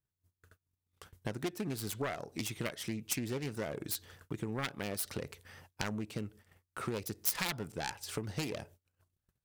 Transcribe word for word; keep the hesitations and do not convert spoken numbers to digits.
Now the good thing is as well, is you can actually choose any of those. We can right mouse click and we can create a tab of that from here.